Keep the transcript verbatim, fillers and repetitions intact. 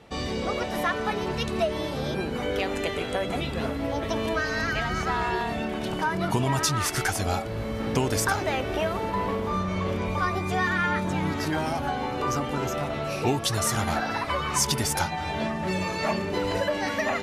僕と散歩に行ってきていい？うん、気をつけていっといて。行ってきます。いらっしゃい。この街に吹く風はどうですか？そうだよ、行くよ。こんにちは。こんにちは。お散歩ですか？大きな空は好きですか？